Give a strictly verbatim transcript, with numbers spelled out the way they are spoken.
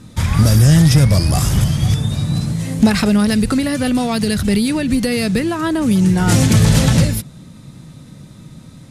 منال جاب الله. مرحبا واهلا بكم الى هذا الموعد الاخباري، والبدايه بالعناوين.